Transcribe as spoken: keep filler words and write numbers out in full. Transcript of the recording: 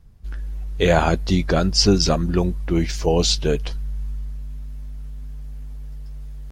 Er hat die ganze Sammlung durchforstet.